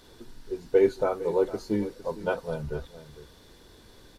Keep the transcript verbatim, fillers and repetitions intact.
is based on the legacy of Netlander.